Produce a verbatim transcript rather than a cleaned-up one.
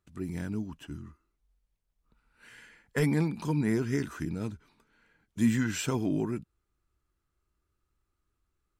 bringa en otur. Ängeln kom ner helskinnad, det ljusa håret